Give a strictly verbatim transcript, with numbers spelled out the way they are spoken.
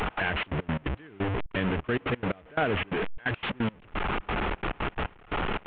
actually going to do. And the great thing about that is that it actually